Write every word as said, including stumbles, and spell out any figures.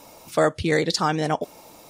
for a period of time and then